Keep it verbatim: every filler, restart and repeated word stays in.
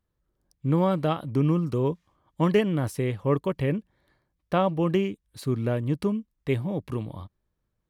ᱱᱚᱣᱟ ᱫᱟᱜᱫᱩᱱᱩᱞ ᱫᱚ ᱚᱸᱰᱮᱱ ᱱᱟᱥᱮ ᱦᱚᱲ ᱠᱚᱴᱷᱮᱱ ᱛᱟᱸᱵᱚᱰᱤ ᱥᱩᱨᱞᱟ ᱧᱩᱛᱩᱢ ᱛᱮᱦᱚᱸ ᱩᱯᱨᱩᱢᱚᱜᱼᱟ ᱾